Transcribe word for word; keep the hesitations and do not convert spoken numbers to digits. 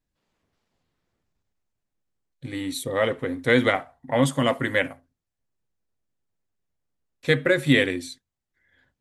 Listo, vale, pues entonces va, vamos con la primera. ¿Qué prefieres?